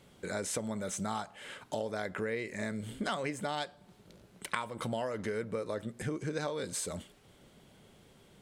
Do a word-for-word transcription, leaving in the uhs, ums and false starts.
as someone that's not all that great. And no, he's not Alvin Kamara good, but like who, who the hell is? So.